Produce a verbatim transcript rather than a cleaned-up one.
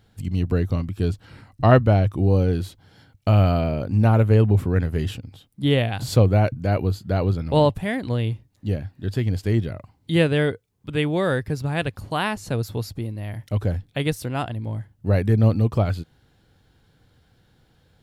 give me a break on, because our back was uh, not available for renovations. Yeah. So that that was that was annoying. Well, apparently. Yeah, they're taking the stage out. Yeah, they're they were because I had a class that was supposed to be in there. Okay. I guess they're not anymore. Right. There no no classes.